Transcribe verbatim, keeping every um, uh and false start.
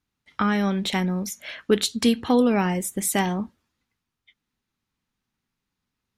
ion channels which depolarize the cell.